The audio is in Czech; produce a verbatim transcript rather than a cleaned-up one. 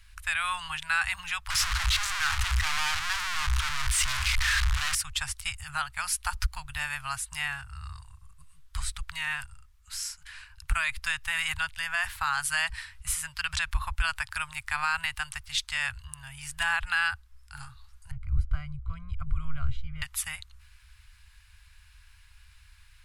kterou možná i můžou posluchači znát, je kavárna v Maltranicích. To je součástí velkého statku, kde vy vlastně postupně projektujete jednotlivé fáze. Jestli jsem to dobře pochopila, tak kromě kavárny je tam teď ještě jízdárna, nějaké ustájení koní a budou další věci.